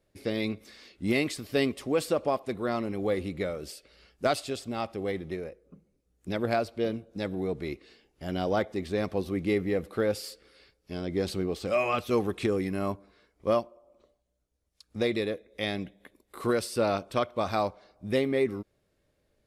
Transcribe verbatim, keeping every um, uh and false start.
thing, yanks the thing, twists up off the ground, and away he goes. That's just not the way to do it. Never has been, never will be. And I like the examples we gave you of Chris. And I guess some people say, oh, that's overkill, you know. Well, they did it. And Chris uh, talked about how they made